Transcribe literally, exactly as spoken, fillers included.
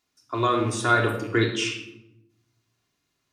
along the side of the bridge.